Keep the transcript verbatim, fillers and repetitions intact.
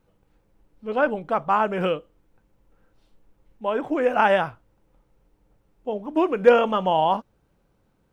แล้วก็ให้ผมกลับบ้านไปเถอะหมอจะคุยอะไรอ่ะผมก็พูดเหมือนเดิมอ่ะหมอ